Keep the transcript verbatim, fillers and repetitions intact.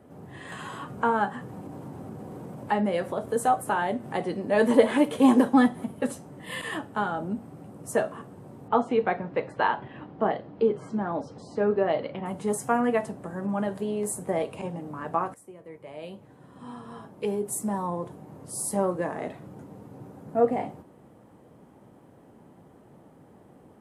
Uh, I may have left this outside. I didn't know that it had a candle in it. Um, so I'll see if I can fix that. But it smells so good. And I just finally got to burn one of these that came in my box the other day. It smelled so good. Okay.